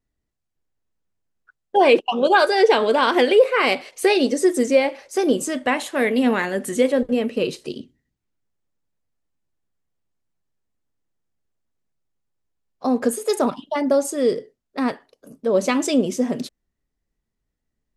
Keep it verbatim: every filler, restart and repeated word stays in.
对，想不到，真的想不到，很厉害。所以你就是直接，所以你是 Bachelor 念完了，直接就念 PhD。哦，可是这种一般都是，那我相信你是很